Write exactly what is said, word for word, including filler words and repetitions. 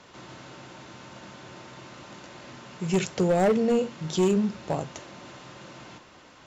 виртуальный геймпад